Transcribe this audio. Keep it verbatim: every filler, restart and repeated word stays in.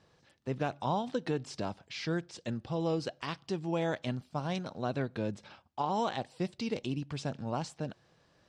They've got all the good stuff, shirts and polos, activewear, and fine leather goods, all at fifty to eighty percent less than